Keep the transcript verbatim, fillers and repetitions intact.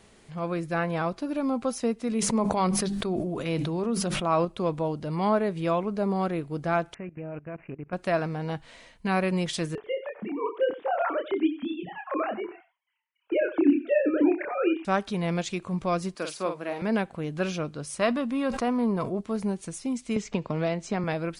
Ovo izdanje Autograma posvetili smo koncertu u E-duru za flautu, obou da more, violu da more i gudača Georga Filipa Telemana. Narednih šezdeset minuta sa vama će biti Ida Komadina. Jer Filip Teleman je kao i svaki nemački kompozitor svog vremena koji je držao do sebe bio temeljno upoznat sa svim stilskim konvencijama evropskih